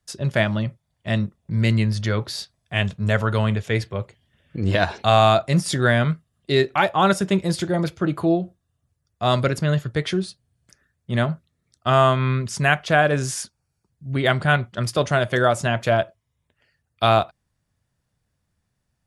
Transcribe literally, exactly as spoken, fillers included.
and family and Minions jokes and never going to Facebook. Yeah. Uh, Instagram, it, I honestly think Instagram is pretty cool, um, but it's mainly for pictures, you know? Um, Snapchat is, we, I'm kind of, I'm still trying to figure out Snapchat. Uh,